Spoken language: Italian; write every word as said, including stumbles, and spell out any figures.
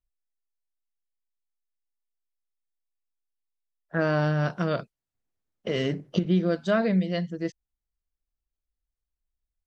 Eh, allora, eh, ti dico già che mi sento di